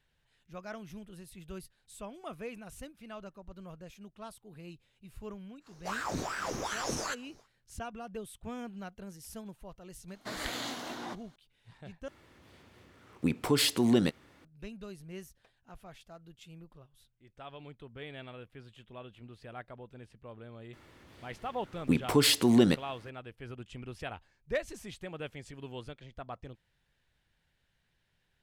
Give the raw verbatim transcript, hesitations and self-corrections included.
Jogaram juntos esses dois só uma vez na semifinal da Copa do Nordeste no Clássico Rei e foram muito bem. E aí, sabe lá Deus quando, na transição, no fortalecimento, do Hulk. Então, we pushed the limit. Bem dois meses afastado do time, o Klaus. E tava muito bem, né, na defesa titular do time do Ceará, acabou tendo esse problema aí. Mas tá voltando we já. Pushed the limit. O Klaus aí na defesa do time do Ceará. Desse sistema defensivo do Vozão que a gente tá batendo